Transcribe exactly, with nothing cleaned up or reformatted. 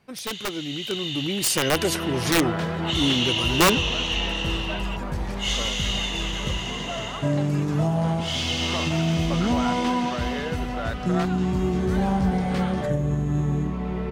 Sempre delimiten un domini sagrat exclusiu i independent.